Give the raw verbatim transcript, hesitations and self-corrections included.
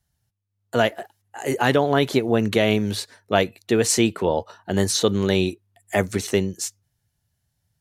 like I, I don't like it when games like do a sequel and then suddenly everything's